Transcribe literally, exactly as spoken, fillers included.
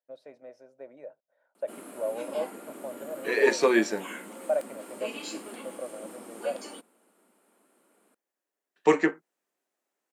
unos seis meses de vida. O sea, que tu ahorro, tu fondo no eh, eso dicen. Para que no tengas problemas de endeudarte. Porque